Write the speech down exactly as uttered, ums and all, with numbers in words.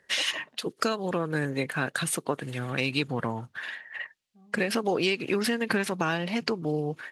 조카 보러는 이제 가 갔었거든요, 아기 보러. 그래서 뭐 아. 얘기 요새는 그래서 말해도 뭐